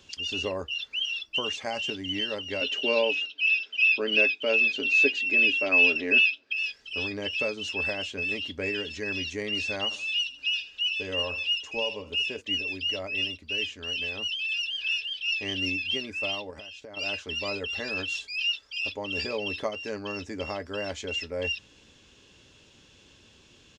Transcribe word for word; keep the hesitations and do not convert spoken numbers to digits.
This is our first hatch of the year. I've got twelve ring-necked pheasants and six guinea fowl in here. The ring-necked pheasants were hatched in an incubator at Jeremy Janey's house. There are twelve of the fifty that we've got in incubation right now. And the guinea fowl were hatched out actually by their parents up on the hill, and we caught them running through the high grass yesterday.